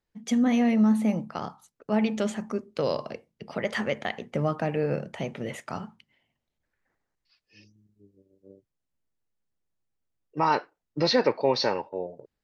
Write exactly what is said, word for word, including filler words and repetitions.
めっちゃ迷いませんか？割とサクッとこれ食べたいってわかるタイプですか？まあ、どちらかというと後者の方